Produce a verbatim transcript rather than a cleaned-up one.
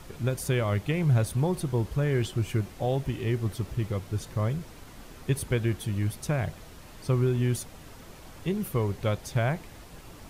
let's say our game has multiple players who should all be able to pick up this coin, it's better to use tag. So we'll use info.tag